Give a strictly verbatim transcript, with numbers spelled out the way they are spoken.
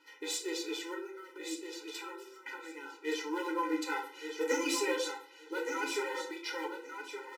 It's, it's, it's really going to be it's, it's, it's tough coming up. It's really going to be tough. But then he says, let not your heart be troubled.